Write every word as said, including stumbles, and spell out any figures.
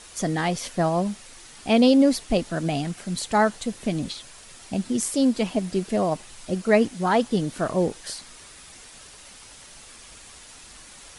It's a nice fellow, and a newspaper man from start to finish, and he seemed to have developed a great liking for Oakes.